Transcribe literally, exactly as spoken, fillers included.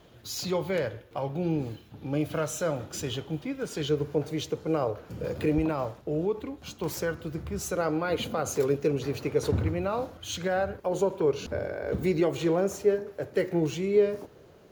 Se houver alguma infração que seja cometida, seja do ponto de vista penal, criminal ou outro, estou certo de que será mais fácil, em termos de investigação criminal, chegar aos autores. A videovigilância, a tecnologia